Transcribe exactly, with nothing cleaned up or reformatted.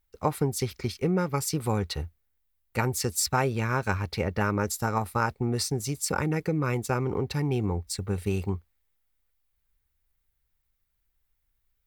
offensichtlich immer, was sie wollte. Ganze zwei Jahre hatte er damals darauf warten müssen, sie zu einer gemeinsamen Unternehmung zu bewegen.